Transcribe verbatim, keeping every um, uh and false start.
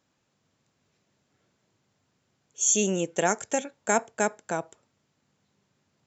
синий трактор кап кап кап